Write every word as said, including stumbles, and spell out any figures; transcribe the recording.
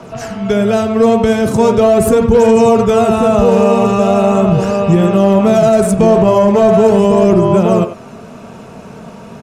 دلم رو به خدا سپردم، یه نامه از بابام آوردم.